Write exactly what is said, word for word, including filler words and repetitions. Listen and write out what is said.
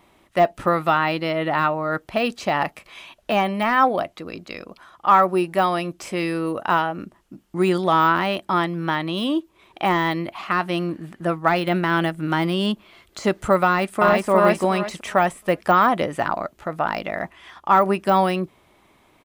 that provided our paycheck. And now what do we do? Are we going to um, rely on money and having the right amount of money to provide for us, or are we going to trust that God is our provider? Are we going